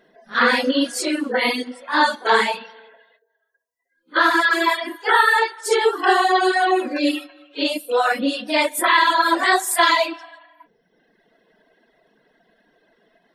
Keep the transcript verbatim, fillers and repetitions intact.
I need to rent a bike. I've got to hurry before he gets out of sight.